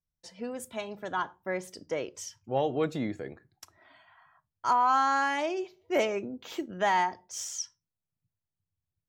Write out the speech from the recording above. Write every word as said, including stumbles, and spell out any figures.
Who's paying for that first date? Well, what do you think? I think that